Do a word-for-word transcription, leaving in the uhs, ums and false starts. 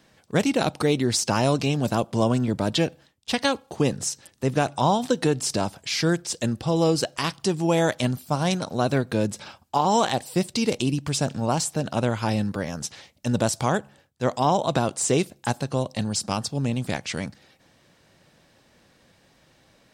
Ready to upgrade your style game without blowing your budget? Check out Quince. They've got all the good stuff, shirts and polos, activewear, and fine leather goods, all at fifty to eighty percent less than other high-end brands. And the best part? They're all about safe, ethical, and responsible manufacturing.